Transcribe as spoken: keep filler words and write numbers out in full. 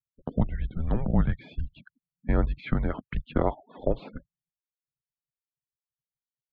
produit de nombreux lexiques et un dictionnaire picard français.